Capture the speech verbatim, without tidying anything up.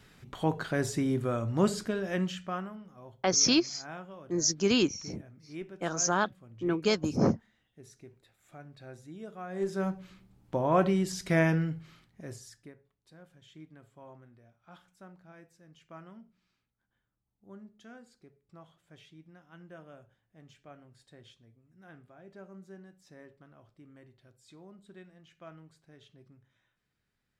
Progressive Muskelentspannung, أسيف نزجريث إغزار نجذث. Es gibt Fantasiereise, Bodyscan, es gibt verschiedene Formen der Achtsamkeitsentspannung und es gibt noch verschiedene andere Entspannungstechniken. In einem weiteren Sinne zählt man auch die Meditation zu den Entspannungstechniken.